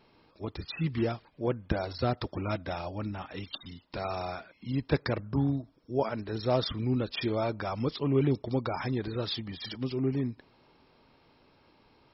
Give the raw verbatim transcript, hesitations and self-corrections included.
wata cibiya wadda za ta kula da wannan aiki, ta yi takardu wa'anda za su nuna cewa ga matsalolin kuma ga hanyar da za su bi su matsalolin.